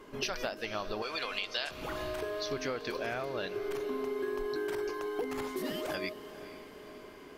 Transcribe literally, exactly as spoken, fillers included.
Chuck that thing out of the way, we don't need that. Switch over to L and... Have you...